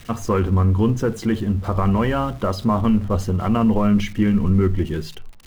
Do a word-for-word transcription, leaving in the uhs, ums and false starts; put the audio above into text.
Ach, sollte man grundsätzlich in Paranoia das machen, was in anderen Rollenspielen unmöglich ist.